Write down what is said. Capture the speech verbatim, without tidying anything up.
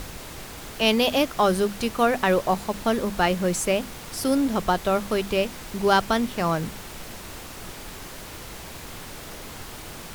এনে এক অযুক্তিকৰ আৰু অসফল উপায় হৈছে চূণ ধঁপাতৰ সৈতে গুৱাপাণ সেৱন।